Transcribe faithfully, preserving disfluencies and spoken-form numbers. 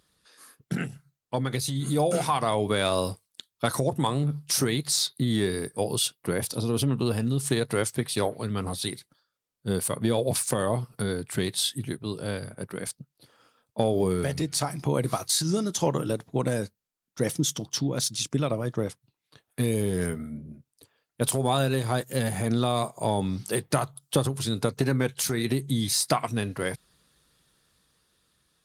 Og man kan sige, at i år har der jo været rekordmange trades i øh, årets draft. Altså der er simpelthen blevet handlet flere draft picks i år, end man har set øh, før. Vi er over fyrre øh, trades i løbet af, af draften. Og, øh, Hvad er det et tegn på? Er det bare tiderne, tror du, eller er det på grund af draftens struktur, altså de spillere, der var i draften? Øh, jeg tror meget af det har, handler om... Der, der er to procent. Der er det der med at trade i starten af en draft.